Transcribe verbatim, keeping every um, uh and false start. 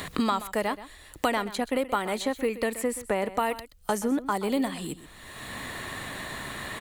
माफ करा, पण आमच्याकडे पाण्याच्या फिल्टरचे स्पेअर पार्ट अजून आलेले नाहीत.